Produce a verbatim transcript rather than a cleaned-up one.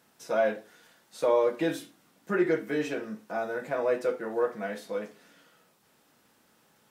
side. So it gives pretty good vision, and then it kind of lights up your work nicely.